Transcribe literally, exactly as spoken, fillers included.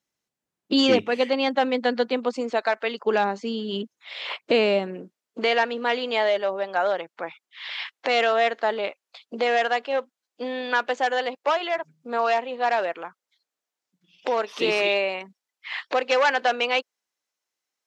Y Sí, después que tenían también tanto tiempo sin sacar películas así, em, de la misma línea de los Vengadores, pues. Pero Bertale, de verdad que, mm, a pesar del spoiler, me voy a arriesgar a verla. sí, sí. Porque porque bueno, también hay